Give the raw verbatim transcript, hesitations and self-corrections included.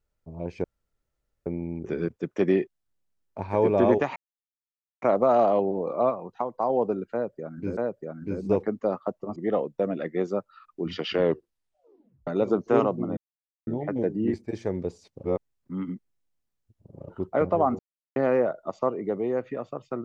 عشان ت- تبتدي احاول تبتدي أعو... تحرق بقى، او اه وتحاول تعوض اللي فات يعني بز... فات يعني لانك بالظبط. انت خدت ناس كبيره قدام الاجهزه والشاشات، فلازم تهرب من شرب الحته وبلاي دي. ستيشن بس. م- م. كنت ايوه طبعا، هو هي هي اثار ايجابيه في اثار سلبيه.